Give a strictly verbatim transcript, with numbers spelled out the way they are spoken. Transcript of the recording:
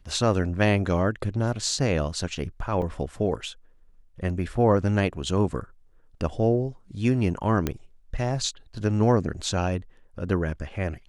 The Southern vanguard could not assail such a powerful force, and before the night was over, the whole Union army passed to the northern side of the Rappahannock.